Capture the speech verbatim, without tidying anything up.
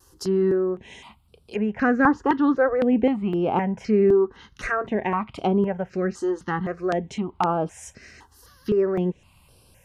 do, because our schedules are really busy, and to counteract any of the forces that have led to us feeling